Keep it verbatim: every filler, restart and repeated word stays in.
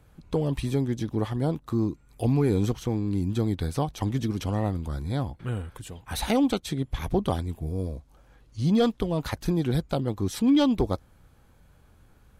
동안 비정규직으로 하면 그 업무의 연속성이 인정이 돼서 정규직으로 전환하는 거 아니에요? 네, 그죠. 아, 사용자 측이 바보도 아니고 이 년 동안 같은 일을 했다면 그 숙련도가